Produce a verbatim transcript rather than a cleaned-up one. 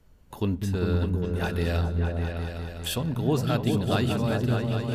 Grund, äh, ja, der, ja, der, der schon großartigen Reichweite